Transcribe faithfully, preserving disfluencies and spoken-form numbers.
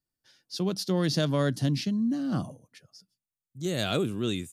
So what stories have our attention now, Joseph? Yeah, I was really